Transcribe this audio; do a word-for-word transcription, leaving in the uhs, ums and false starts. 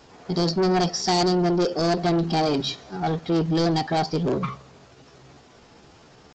It was no more exciting than the earth and carriage, all three blown across the road.